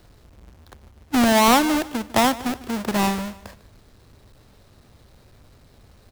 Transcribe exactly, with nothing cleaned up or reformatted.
Муана и папа играют.